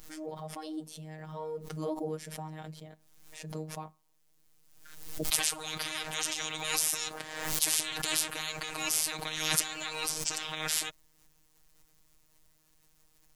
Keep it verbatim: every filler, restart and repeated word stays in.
我好像放一天，然后德国是放两天，是都放。就是我可以不是有的公司，就是但是跟跟公司有关，有家那公司自己好像是。